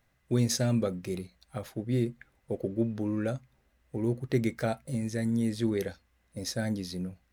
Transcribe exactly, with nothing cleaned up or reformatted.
w'ensambaggere afubye okugubbulula olw'okutegeka enzannyo eziwera ensangi zino.